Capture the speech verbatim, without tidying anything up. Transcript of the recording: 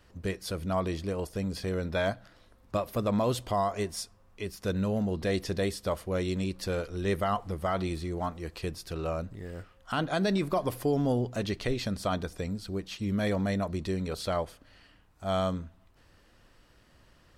bits of knowledge, little things here and there. But for the most part, it's it's the normal day-to-day stuff where you need to live out the values you want your kids to learn. Yeah. And and then you've got the formal education side of things, which you may or may not be doing yourself. Um,